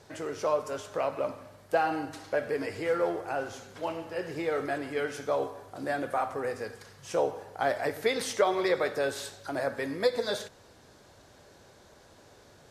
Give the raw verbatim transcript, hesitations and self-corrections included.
to resolve this problem than by being a hero, as one did here many years ago and then evaporated. So I, I feel strongly about this, and I have been making this